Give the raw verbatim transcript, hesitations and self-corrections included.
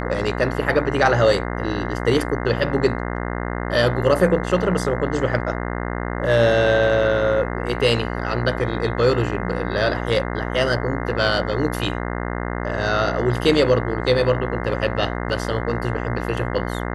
يعني كان في حاجات بتيجي على هوايا. ال- التاريخ كنت بحبه جدا. آه، الجغرافيا كنت شاطر بس ما كنتش بحبها. آه، ايه تاني عندك؟ ال- البيولوجي، الب- اللي هي الاحياء الاحياء انا كنت ب- بموت فيها. آه، والكيمياء برضو الكيمياء برضو كنت بحبها بس ما كنتش بحب الفيزياء خالص.